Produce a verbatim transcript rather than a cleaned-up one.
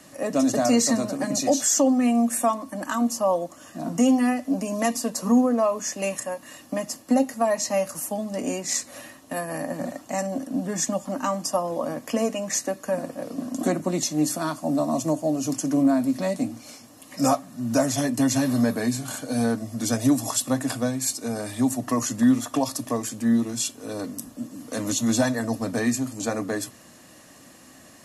Het, dan is, het is een, dat het een is. opsomming van een aantal ja. dingen die met het roerloos liggen, met de plek waar zij gevonden is. Uh, en dus nog een aantal uh, kledingstukken. Kun je de politie niet vragen om dan alsnog onderzoek te doen naar die kleding? Nou, daar zijn, daar zijn we mee bezig. Uh, er zijn heel veel gesprekken geweest, uh, heel veel procedures, klachtenprocedures. Uh, en we, we zijn er nog mee bezig. We zijn ook bezig